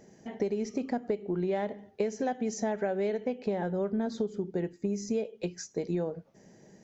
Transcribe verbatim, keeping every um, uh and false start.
característica peculiar es la pizarra verde que adorna su superficie exterior.